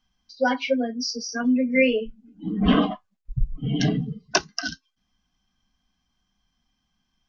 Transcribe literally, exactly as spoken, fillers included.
flatulence to some degree.